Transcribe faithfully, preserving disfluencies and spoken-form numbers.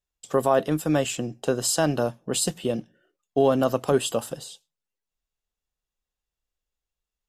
provide information to the sender, recipient, or another post office.